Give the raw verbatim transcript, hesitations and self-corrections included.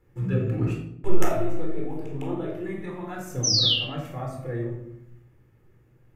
depois. Vou usar aqui a pergunta que manda aqui na interrogação, para ficar mais fácil para eu